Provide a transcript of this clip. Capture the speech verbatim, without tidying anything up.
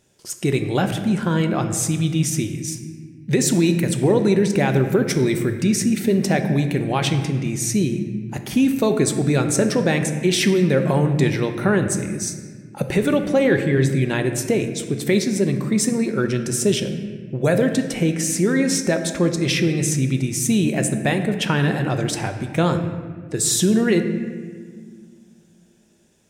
getting left behind on C B D Cs. This week, as world leaders gather virtually for D C FinTech Week in Washington, D C, a key focus will be on central banks issuing their own digital currencies. A pivotal player here is the United States, which faces an increasingly urgent decision: whether to take serious steps towards issuing a C B D C as the Bank of China and others have begun. The sooner it